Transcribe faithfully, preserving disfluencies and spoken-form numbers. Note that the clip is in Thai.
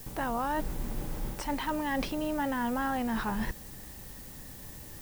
แต่ว่าฉันทำงานที่นี่มานานมากเลยนะคะ